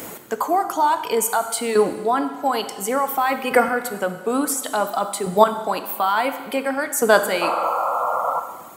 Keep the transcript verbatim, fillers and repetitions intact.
The core clock is up to one point zero five gigahertz with a boost of up to one point five gigahertz, so that's a